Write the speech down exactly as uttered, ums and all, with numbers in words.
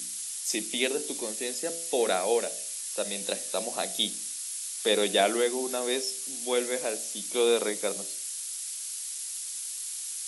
si pierdes tu conciencia por ahora, o sea, mientras estamos aquí, pero ya luego una vez vuelves al ciclo de reencarnación.